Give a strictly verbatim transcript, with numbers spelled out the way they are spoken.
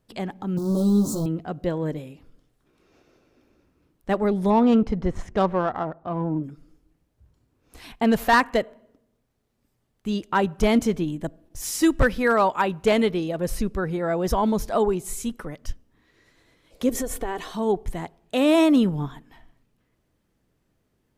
an amazing ability, that we're longing to discover our own. And the fact that the identity, the superhero identity of a superhero is almost always secret, gives us that hope that anyone